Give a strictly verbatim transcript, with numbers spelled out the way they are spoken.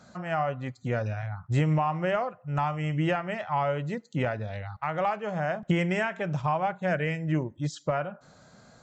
में आयोजित किया जाएगा। जिम्बाब्वे और नामीबिया में आयोजित किया जाएगा। अगला जो है केन्या के धावक है रेंजू, इस पर